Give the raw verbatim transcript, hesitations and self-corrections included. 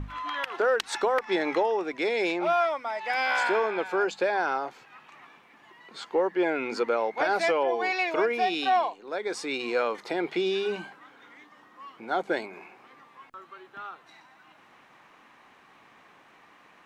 Third Scorpion goal of the game. Oh my God! Still in the first half. Scorpions of El Paso three, Legacy of Tempe nothing.